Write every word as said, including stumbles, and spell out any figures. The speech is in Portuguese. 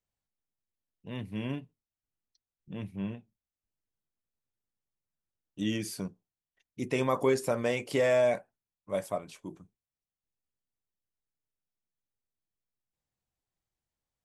Uhum, uhum. Isso. E tem uma coisa também que é. Vai, fala, desculpa.